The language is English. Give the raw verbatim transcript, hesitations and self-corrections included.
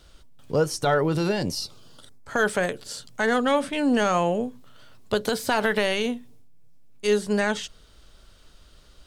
Let's start with events. Perfect. I don't know if you know, but this Saturday is National